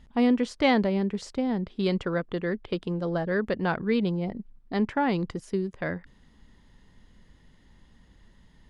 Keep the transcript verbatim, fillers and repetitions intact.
"I understand, I understand," he interrupted her, taking the letter but not reading it, and trying to soothe her.